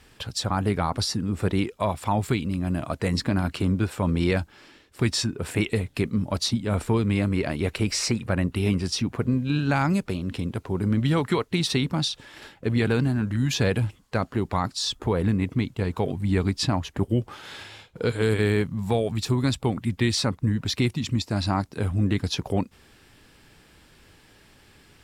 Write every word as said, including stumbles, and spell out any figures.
tilrettelægge arbejdstiden ud for det, og fagforeningerne og danskerne har kæmpet for mere fritid og ferie gennem årtier og fået mere og mere. Jeg kan ikke se, hvordan det her initiativ på den lange bane kan ændre på det, men vi har jo gjort det i CEPOS, at vi har lavet en analyse af det, der blev bragt på alle netmedier i går via Ritzaus bureau, øh, hvor vi tog udgangspunkt i det, som den nye beskæftigelsesminister har sagt, at hun ligger til grund.